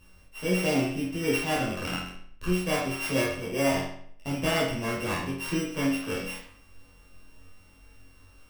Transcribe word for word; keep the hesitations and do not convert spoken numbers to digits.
This ends you do is have anything. You start to stress it, yeah. And bad, you know, John, it's too sensitive.